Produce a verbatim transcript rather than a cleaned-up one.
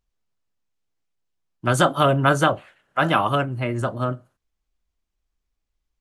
Nó rộng hơn, nó rộng, nó nhỏ hơn hay rộng hơn?